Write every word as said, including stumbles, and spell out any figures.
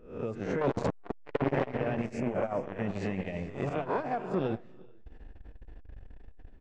uh, trailer ninety-two without Avengers Endgame. It's like, absolutely.